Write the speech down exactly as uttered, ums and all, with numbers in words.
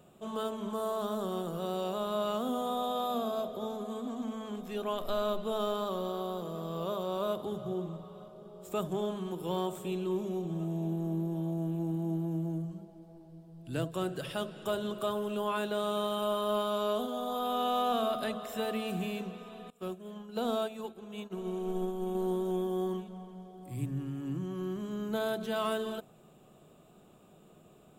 مما أنذر آباؤهم فهم غافلون لقد حق القول على أكثرهم فهم لا يؤمنون إنا جعلنا